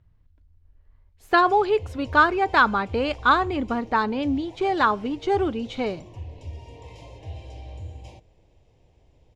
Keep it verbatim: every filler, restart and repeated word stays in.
સામૂહિક સ્વીકાર્યતા માટે આ નિર્ભરતાને નીચે લાવવી જરૂરી છે.